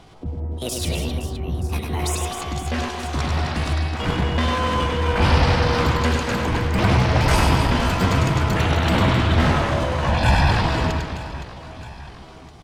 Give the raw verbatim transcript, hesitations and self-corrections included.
History and mercy.